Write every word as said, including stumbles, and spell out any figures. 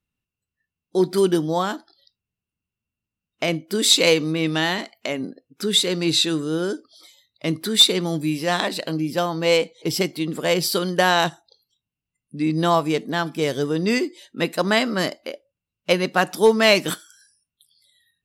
autour de moi, elle touchait mes mains, elle touchait mes cheveux, elle touchait mon visage en disant, mais c'est une vraie soldat du Nord-Vietnam qui est revenue, mais quand même, elle n'est pas trop maigre.